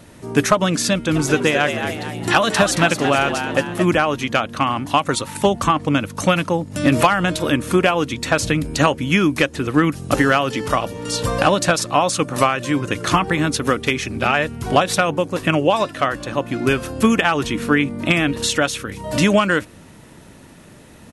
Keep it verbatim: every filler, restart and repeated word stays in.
the troubling symptoms that they aggravate. Allotest Medical Labs at food allergy dot com offers a full complement of clinical, environmental, and food allergy testing to help you get to the root of your allergy problems. Allotest also provides you with a comprehensive rotation diet, lifestyle booklet, and a wallet card to help you live food allergy-free and stress-free. Do you wonder if